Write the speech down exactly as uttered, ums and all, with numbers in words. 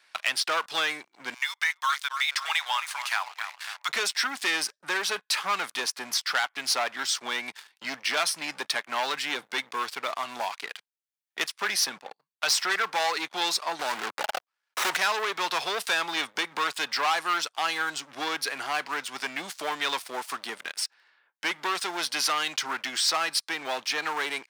and start playing the new Big Bertha B twenty-one from Callaway. Because truth is, there's a ton of distance trapped inside your swing. You just need the technology of Big Bertha to unlock it. It's pretty simple. A straighter ball equals a longer ball. So Callaway built a whole family of Big Bertha drivers, irons, woods, and hybrids with a new formula for forgiveness. Big Bertha was designed to reduce side spin while generating